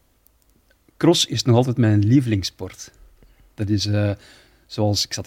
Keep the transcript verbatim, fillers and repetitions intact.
cross is nog altijd mijn lievelingssport. Dat is, uh, zoals ik zat